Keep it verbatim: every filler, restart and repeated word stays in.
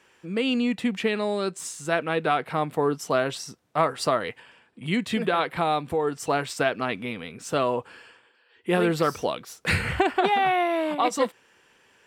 main YouTube channel, it's zapnight.com forward slash, or sorry, youtube.com forward slash zapnight gaming. So yeah, Links. There's our plugs. Yay! Also,